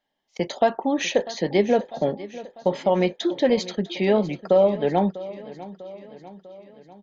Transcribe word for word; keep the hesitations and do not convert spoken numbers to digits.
Ces trois couches se développeront pour former toutes les structures du corps de l'encre.